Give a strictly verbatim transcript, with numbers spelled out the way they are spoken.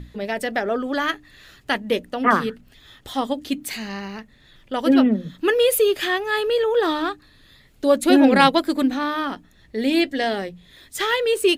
เหมือนกันจะแบบเรารู้ละแต่เด็กต้องคิดพอเขาคิดช้าเราก็แบบมันมีสี่ขาไงไม่รู้เหรอตัวช่วยของเราก็คือคุณพ่อรีบเลยใช่มีสี่